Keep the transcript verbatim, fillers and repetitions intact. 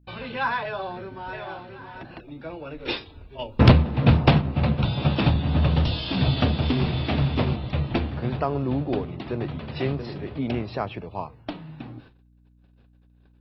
好厉害哦！我的妈呀！你刚刚玩那个哦。可是当如果你真的以坚持的意念下去的话，